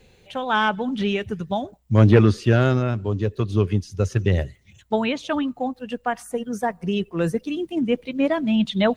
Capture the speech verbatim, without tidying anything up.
Olá, bom dia, tudo bom? Bom dia, Luciana, bom dia a todos os ouvintes da C B L. Bom, este é um encontro de parceiros agrícolas. Eu queria entender primeiramente, né, o